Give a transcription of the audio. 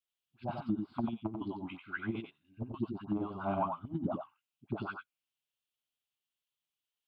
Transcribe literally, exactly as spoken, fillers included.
Justice League was recreated, and this was the deal that I wanted to do, because